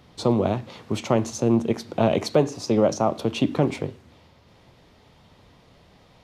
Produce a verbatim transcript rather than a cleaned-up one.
somewhere was trying to send ex uh, expensive cigarettes out to a cheap country.